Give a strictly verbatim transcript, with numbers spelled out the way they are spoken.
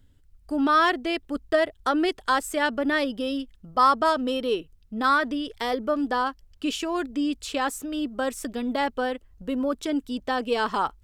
कुमार दे पुत्तर अमित आसेआ बनाई गेई 'बाबा मेरे' नांऽ दी एल्बम दा किशोर दी छेआसमीं बरसगंढै पर विमोचन कीता गेआ हा।